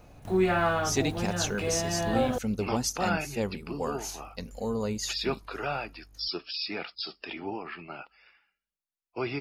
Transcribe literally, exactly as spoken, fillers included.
CityCat services leave from the West End Ferry Wharf in Orleigh Street.